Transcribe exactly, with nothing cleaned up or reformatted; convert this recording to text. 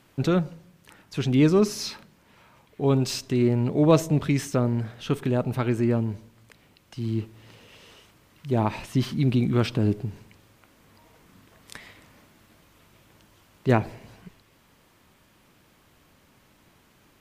zwischen Jesus und den obersten Priestern, schriftgelehrten Pharisäern, die ja, sich ihm gegenüberstellten. Ja,